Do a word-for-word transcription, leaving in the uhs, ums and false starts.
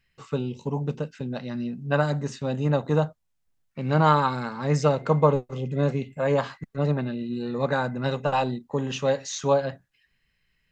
في الخروج بتا... في الم... يعني ان انا اجز في مدينه وكده، ان انا عايز اكبر دماغي، اريح دماغي من الوجع الدماغ بتاع ال- كل شويه السواقه.